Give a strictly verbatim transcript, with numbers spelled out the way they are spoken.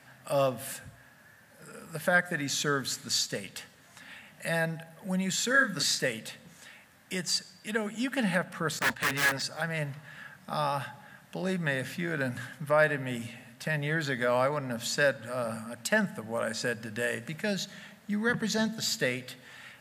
of the fact that he serves the state. And when you serve the state, it's, you know, you can have personal opinions. I mean, uh, believe me, if you had invited me ten years ago, I wouldn't have said uh, a tenth of what I said today, because you represent the state,